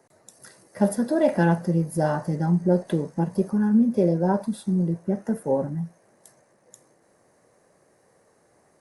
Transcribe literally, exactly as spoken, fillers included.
Calzature caratterizzate da un plateau particolarmente elevato sono le piattaforme.